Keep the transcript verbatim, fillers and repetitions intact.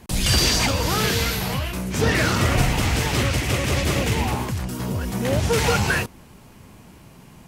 One more for one.